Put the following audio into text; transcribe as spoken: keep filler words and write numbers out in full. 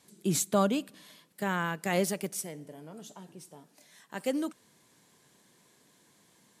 històric que, que és aquest centre. No? Aquí està. Aquest